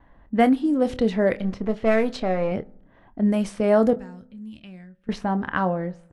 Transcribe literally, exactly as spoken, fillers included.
Then he lifted her into the fairy chariot, and they sailed about in the air for some hours.